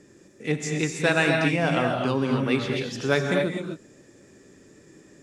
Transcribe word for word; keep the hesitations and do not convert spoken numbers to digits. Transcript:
It's it's that idea of building relationships because I think